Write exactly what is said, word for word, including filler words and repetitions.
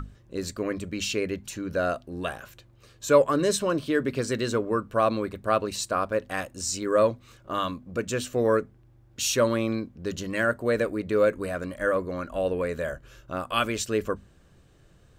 is going to be shaded to the left. So on this one here, because it is a word problem, we could probably stop it at zero. Um, but just for showing the generic way that we do it, we have an arrow going all the way there. Uh, obviously, for